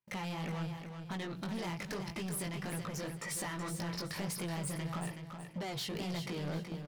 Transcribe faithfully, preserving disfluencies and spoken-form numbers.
kájáról, hanem a világ top tíz zenekara között számon tartott fesztiválzenekar belső életéről,